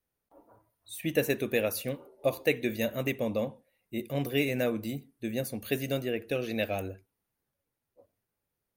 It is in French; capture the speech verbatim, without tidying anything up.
Suite à cette opération, Ortec devient indépendant et André Einaudi devient son président-directeur général.